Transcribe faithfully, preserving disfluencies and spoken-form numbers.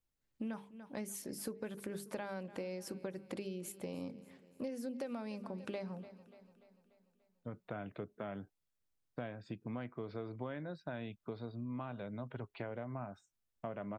No, es súper frustrante, súper triste. Es un tema bien complejo. Total, total. O sea, así como hay cosas buenas, hay cosas malas, ¿no? Pero ¿qué habrá más? ¿Habrá más